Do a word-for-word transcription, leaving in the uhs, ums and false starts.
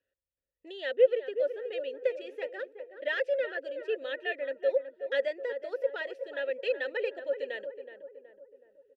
నీ అభివృద్ధి కోసం మేము ఇంత చేశాక రాజీనామా గురించి మాట్లాడడంతో అదంతా తోసి పారేస్తున్నావంటే నమ్మలేకపోతున్నాను.